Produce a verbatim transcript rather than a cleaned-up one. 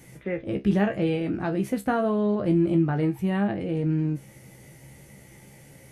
Sí. Eh, Pilar, eh, habéis estado en, en Valencia... Eh,